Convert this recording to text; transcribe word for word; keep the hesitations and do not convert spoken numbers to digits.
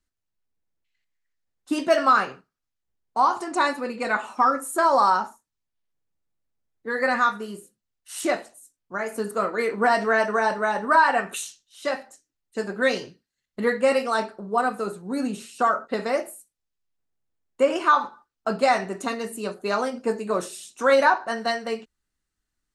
Keep in mind, oftentimes when you get a hard sell-off, you're going to have these shifts, right? So it's going red, red, red, red, red, red, and psh, shift to the green. And you're getting like one of those really sharp pivots. They have, again, the tendency of failing because they go straight up and then they